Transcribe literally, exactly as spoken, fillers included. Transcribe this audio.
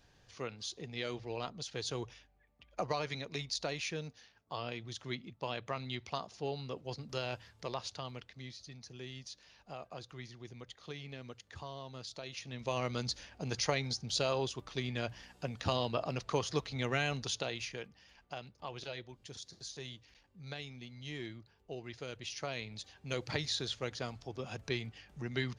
difference in the overall atmosphere. So arriving at Leeds station, I was greeted by a brand new platform that wasn't there the last time I'd commuted into Leeds. Uh, I was greeted with a much cleaner, much calmer station environment, and the trains themselves were cleaner and calmer. And of course, looking around the station, um, I was able just to see mainly new or refurbished trains. No Pacers, for example, that had been removed